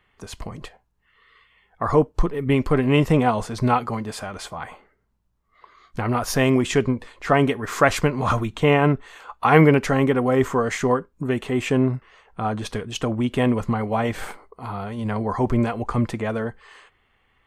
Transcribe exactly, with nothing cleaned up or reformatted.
at this point. Our hope put, being put in anything else is not going to satisfy. Now, I'm not saying we shouldn't try and get refreshment while we can. I'm going to try and get away for a short vacation, uh, just a, just a weekend with my wife. Uh, you know, we're hoping that will come together.